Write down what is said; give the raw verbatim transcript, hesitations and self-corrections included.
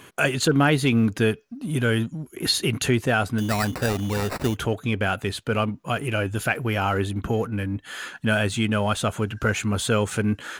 It's amazing that, you know, it's in two thousand nineteen we're still talking about this, but I'm, I, you know, the fact we are is important. And, you know, as you know, I suffer with depression myself, and